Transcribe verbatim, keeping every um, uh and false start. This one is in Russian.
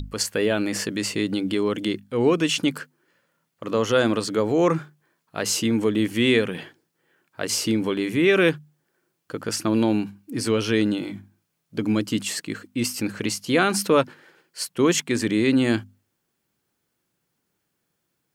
постоянный собеседник Георгий Лодочник. Продолжаем разговор о символе веры. О символе веры, как основном изложении догматических истин христианства с точки зрения